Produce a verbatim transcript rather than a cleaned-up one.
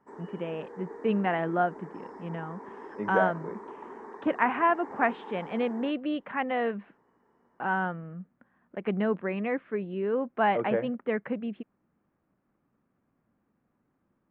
today, the thing that I love to do, you know? Exactly. Um, can, I have a question, and it may be kind of um, like a no-brainer for you, but okay. I think there could be people